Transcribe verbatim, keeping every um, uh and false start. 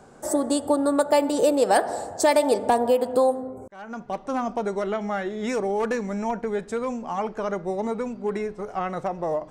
സുധി കുന്നുമ്മക്കണ്ടി എന്നിവർ ചടങ്ങിൽ പങ്കെടുത്തു. കാരണം പത്ത് നാൽപ്പത് കൊല്ലമായി ഈ റോഡ് മുന്നോട്ട് വെച്ചതും ആൾക്കാർ പോകുന്നതും കൂടി ആണ് സംഭവം.